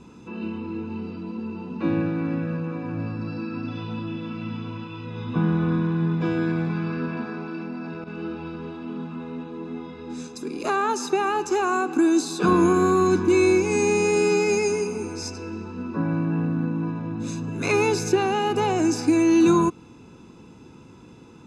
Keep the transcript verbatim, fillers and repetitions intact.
Твоя свята присутність, місце, де схилю.